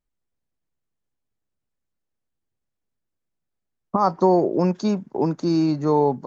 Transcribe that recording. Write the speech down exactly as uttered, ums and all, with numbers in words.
हाँ तो उनकी उनकी जो